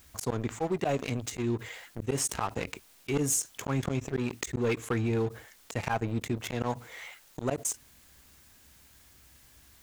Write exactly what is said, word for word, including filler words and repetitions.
So, and before we dive into this topic, is twenty twenty-three too late for you to have a YouTube channel? Let's